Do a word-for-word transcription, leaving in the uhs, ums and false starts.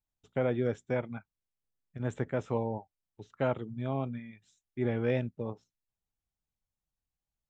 buscar ayuda externa. En este caso, buscar reuniones, ir a eventos.